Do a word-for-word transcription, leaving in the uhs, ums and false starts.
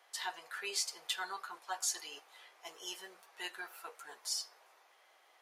have increased internal complexity and even bigger footprints.